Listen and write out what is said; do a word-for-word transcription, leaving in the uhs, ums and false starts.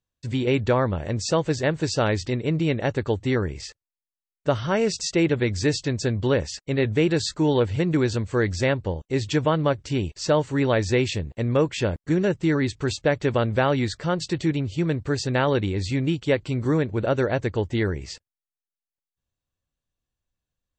va dharma and self is emphasized in Indian ethical theories. The highest state of existence and bliss, in Advaita school of Hinduism for example, is jivanmukti, self-realization, and moksha. Guna theory's perspective on values constituting human personality is unique yet congruent with other ethical theories.